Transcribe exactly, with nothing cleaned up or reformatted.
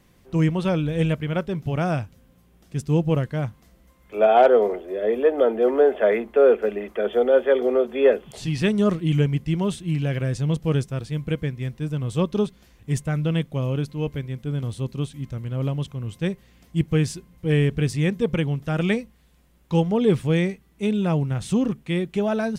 tuvimos al, en la primera temporada, que estuvo por acá. Claro, y ahí les mandé un mensajito de felicitación hace algunos días. Sí, señor, y lo emitimos y le agradecemos por estar siempre pendientes de nosotros. Estando en Ecuador estuvo pendiente de nosotros y también hablamos con usted. Y pues, eh, presidente, preguntarle cómo le fue en la UNASUR, qué, qué balance